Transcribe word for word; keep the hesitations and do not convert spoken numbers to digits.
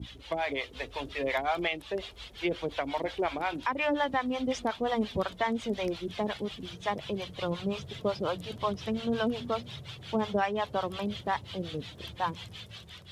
pague desconsideradamente y después estamos reclamando. Arriola también destacó la importancia de evitar utilizar electrodomésticos o equipos tecnológicos cuando haya tormenta eléctrica.